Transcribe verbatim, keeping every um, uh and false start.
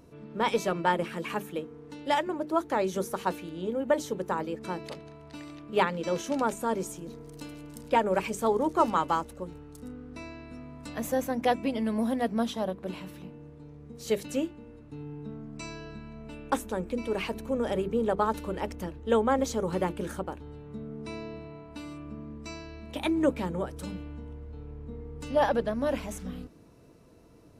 ما إجا امبارح الحفلة لأنه متوقع يجوا الصحفيين ويبلشوا بتعليقاتهم. يعني لو شو ما صار يصير كانوا رح يصوروكم مع بعضكم. أساساً كاتبين إنه مهند ما شارك بالحفلة. شفتي؟ أصلاً كنتوا رح تكونوا قريبين لبعضكم أكتر لو ما نشروا هداك الخبر. كأنه كان وقتهم. لا أبداً، ما رح أسمعي.